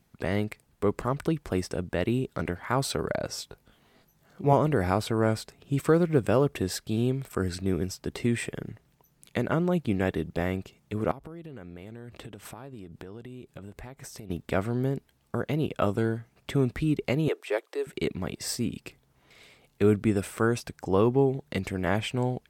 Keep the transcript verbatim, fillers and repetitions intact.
bank, but promptly placed Abedi under house arrest. While under house arrest, he further developed his scheme for his new institution. And unlike United Bank, it would operate in a manner to defy the ability of the Pakistani government or any other to impede any objective it might seek. It would be the first global, international,